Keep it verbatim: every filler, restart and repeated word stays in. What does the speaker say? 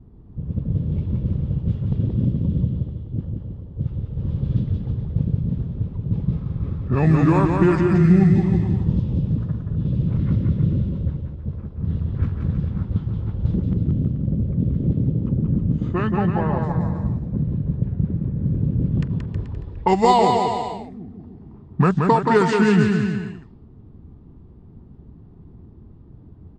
É o melhor peixe do mundo. Sem comparação. Ô, Val! Como é que tá o peixinho?